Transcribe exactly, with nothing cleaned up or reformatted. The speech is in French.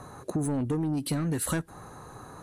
Couvent dominicain des frères